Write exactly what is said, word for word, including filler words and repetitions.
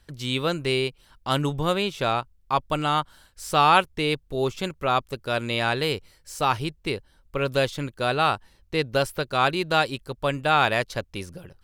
जीवन दे अनुभवें शा अपना सार ते पोशन प्राप्त करने आह्‌ले साहित्य, प्रदर्शन कला ते दस्तकारी दा इक भंडार ऐ छत्तीसगढ़।